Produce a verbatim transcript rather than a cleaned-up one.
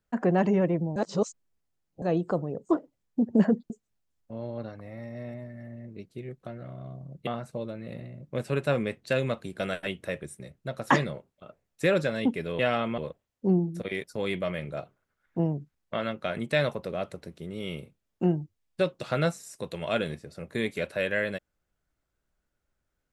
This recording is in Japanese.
なくなるよりも、女性がいいかもよ。そうだね。できるかな。まあそうだね。それ多分めっちゃうまくいかないタイプですね。なんかそういうの、ゼロじゃないけど、いやまあ、うん、そういう、そういう場面が。うん、まあなんか似たようなことがあったときに、うん、ちょっと話すこともあるんですよ。その空気が耐えられない。